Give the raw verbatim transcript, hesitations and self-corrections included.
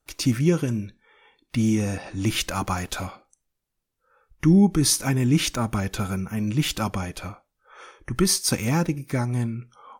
Aktivieren die Lichtarbeiter. Du bist eine Lichtarbeiterin, ein Lichtarbeiter. Du bist zur Erde gegangen,